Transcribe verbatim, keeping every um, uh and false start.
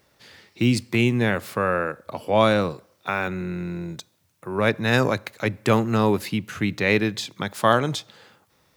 He's been there for a while, and right now, I, I don't know if he predated McFarland